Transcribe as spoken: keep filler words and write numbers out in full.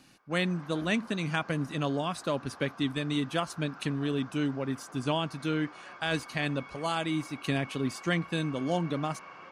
when the lengthening happens in a lifestyle perspective, then the adjustment can really do what it's designed to do, as can the Pilates. It can actually strengthen the longer muscles